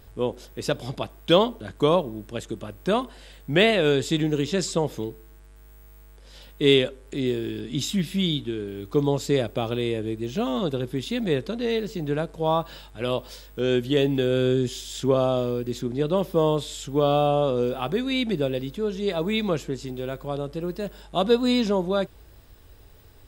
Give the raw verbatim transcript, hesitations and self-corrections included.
Bon, et ça ne prend pas de temps, d'accord, ou presque pas de temps, mais euh, c'est d'une richesse sans fond. Et, et euh, il suffit de commencer à parler avec des gens, de réfléchir, mais attendez, le signe de la croix. Alors, euh, viennent euh, soit des souvenirs d'enfance, soit... Euh, ah ben oui, mais dans la liturgie. Ah oui, moi je fais le signe de la croix dans tel ou tel. Ah ben oui, j'en vois...